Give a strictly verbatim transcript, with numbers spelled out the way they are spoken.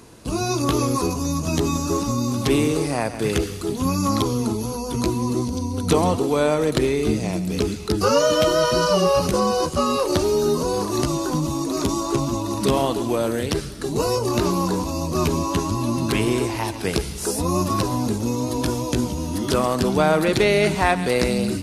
Be happy. Don't worry, be happy. Don't worry. Be happy. Don't worry, be happy.